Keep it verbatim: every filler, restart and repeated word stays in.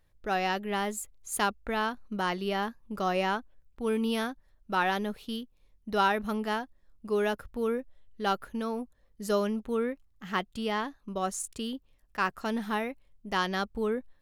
Prayagraj, Chapra, Ballia, Gaya, Purnia, Varanasi, দ্বাৰভংগা, Gorakhpur, Lucknow, Jaunpur, Hatiya, Basti, Kakhnahar, Danapur